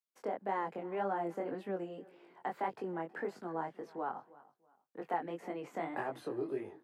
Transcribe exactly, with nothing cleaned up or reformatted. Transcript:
step back and realize that it was really affecting my personal life as well, if that makes any sense. Absolutely.